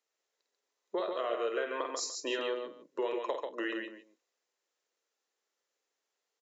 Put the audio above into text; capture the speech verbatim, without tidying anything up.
What are the landmarks near Buangkok Green?